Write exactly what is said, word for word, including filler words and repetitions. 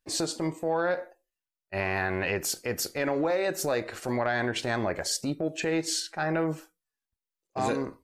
system for it. And it's, it's in a way, it's like, from what I understand, like a steeplechase kind of um,